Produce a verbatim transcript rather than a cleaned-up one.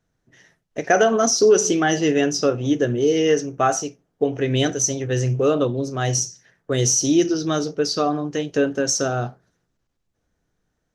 É cada um na sua, assim, mais vivendo sua vida mesmo, passa e cumprimenta, assim, de vez em quando, alguns mais conhecidos, mas o pessoal não tem tanta essa